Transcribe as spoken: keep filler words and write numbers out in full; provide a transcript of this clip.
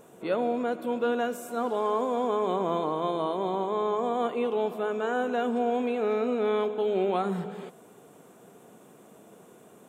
يوم تبلى السرائر فما له من قوة